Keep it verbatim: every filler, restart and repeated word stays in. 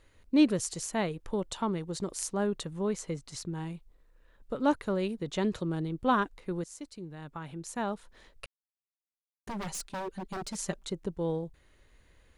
Needless to say, poor Tommy was not slow to voice his dismay. But luckily the gentleman in black, who was sitting there by himself, came to the rescue and intercepted the ball.